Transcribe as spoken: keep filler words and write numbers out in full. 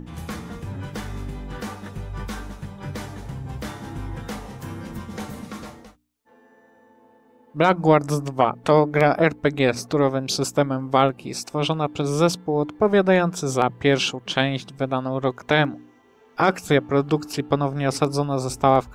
Blackguards dwa to gra R P G z turowym systemem walki stworzona przez zespół odpowiadający za pierwszą część wydaną rok temu. Akcja produkcji ponownie osadzona została w